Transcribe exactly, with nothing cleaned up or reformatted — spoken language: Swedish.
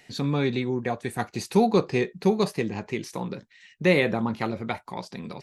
som möjliggjorde att vi faktiskt tog oss till, tog oss till det här tillståndet. Det är det man kallar för backcasting då.